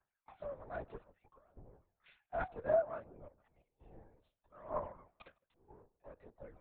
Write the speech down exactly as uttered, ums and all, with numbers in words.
So I get After that, like, you know, I mean, um, I did thirty